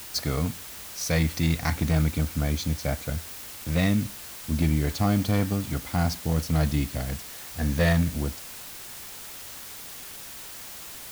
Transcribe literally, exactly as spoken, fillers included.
school, safety, academic information, et cetera. Then we'll give you your timetables, your passports and I D cards, and then with